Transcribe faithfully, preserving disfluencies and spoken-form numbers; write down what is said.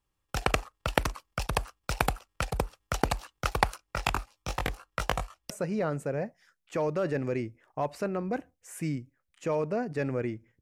सही आंसर है चौदह जनवरी, ऑप्शन नंबर सी, चौदह जनवरी।